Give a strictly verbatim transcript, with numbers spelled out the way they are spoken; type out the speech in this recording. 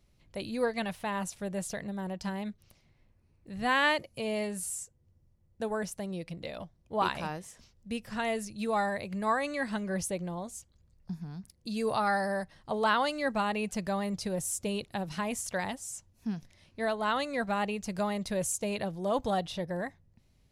that you are going to fast for this certain amount of time, that is the worst thing you can do. Why? Because? Because you are ignoring your hunger signals. Mm-hmm. You are allowing your body to go into a state of high stress. Hmm. You're allowing your body to go into a state of low blood sugar.